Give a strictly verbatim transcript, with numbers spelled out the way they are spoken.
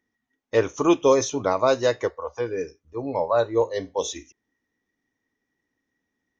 El fruto es una baya que procede de un ovario en posición.